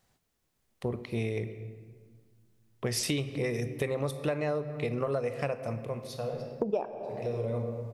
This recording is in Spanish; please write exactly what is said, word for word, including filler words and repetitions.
porque, pues sí, que teníamos planeado que no la dejara tan pronto, ¿sabes? Ya. O sea, que le durara